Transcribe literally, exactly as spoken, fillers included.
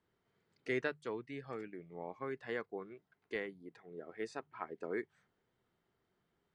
記得早啲去聯和墟體育館嘅兒童遊戲室排隊